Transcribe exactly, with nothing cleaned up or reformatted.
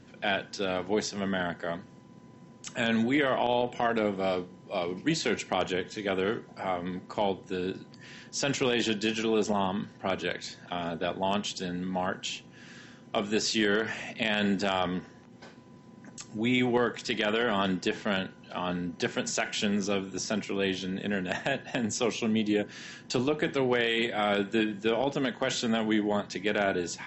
at uh, Voice of America. And we are all part of a, a research project together um, called the Central Asia Digital Islam Project uh, that launched in March of this year. And um, we work together on different on different sections of the Central Asian internet and social media to look at the way uh, the the ultimate question that we want to get at is